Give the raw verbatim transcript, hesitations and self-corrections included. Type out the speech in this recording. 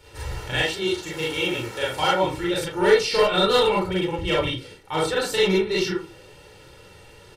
And actually, it's two K Gaming. That five on three, that's a great shot. And another one coming from P R B. I was going to say maybe they should